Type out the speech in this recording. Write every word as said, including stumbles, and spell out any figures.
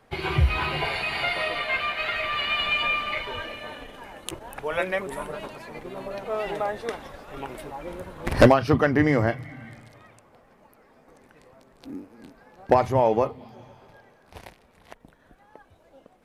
Himanshu continue है। पांचवा over,